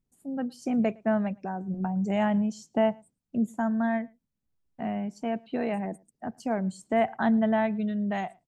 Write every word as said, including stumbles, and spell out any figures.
Aslında bir şeyin beklememek lazım bence. Yani işte insanlar e, şey yapıyor ya hep atıyorum işte anneler gününde